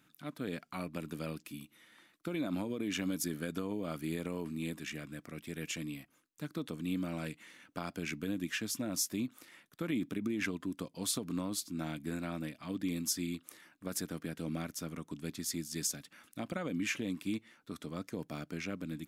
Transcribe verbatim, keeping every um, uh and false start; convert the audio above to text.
A to je Albert Veľký, ktorý nám hovorí, že medzi vedou a vierou nie je žiadne protirečenie. Tak toto vnímal aj pápež Benedikt šestnásty, ktorý priblížil túto osobnosť na generálnej audiencii dvadsiateho piateho marca v roku dvetisícdesať. A práve myšlienky tohto veľkého pápeža Benedikta